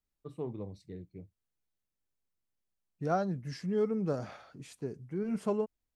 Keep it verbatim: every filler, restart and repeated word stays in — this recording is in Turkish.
sorgulaması gerekiyor. Yani düşünüyorum da işte düğün salonu